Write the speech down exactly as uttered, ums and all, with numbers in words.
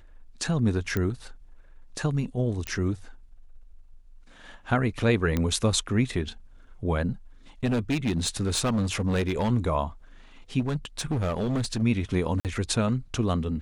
"Tell me the truth. Tell me all the truth." Harry Clavering was thus greeted when, in obedience to the summons from Lady Ongar, he went to her almost immediately on his return to London.